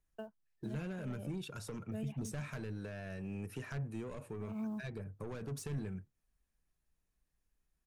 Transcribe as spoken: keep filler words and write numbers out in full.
لا لا يعني مفيش اصلا، مفيش مريح. مساحة لل ان في حد يقف ويبقى اه. حاجة، هو يا دوب سلم.